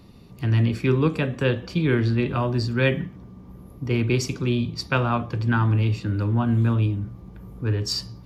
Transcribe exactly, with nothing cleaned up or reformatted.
And then if you look at the tiers, they, all these red, they basically spell out the denomination, the one million with its